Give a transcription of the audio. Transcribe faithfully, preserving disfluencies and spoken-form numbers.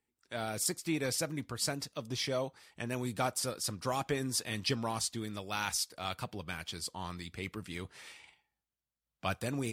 uh, sixty to seventy percent of the show. And then we got so, some drop-ins and Jim Ross doing the last uh, couple of matches on the pay-per-view. But then we